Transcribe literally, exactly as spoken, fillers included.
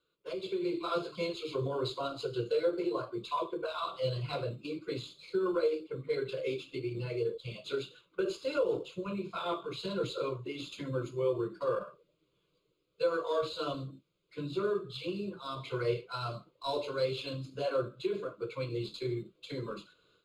H P V positive cancers are more responsive to therapy, like we talked about, and have an increased cure rate compared to H P V negative cancers. But still, twenty-five percent or so of these tumors will recur. There are some conserved gene alterate, uh, alterations that are different between these two tumors.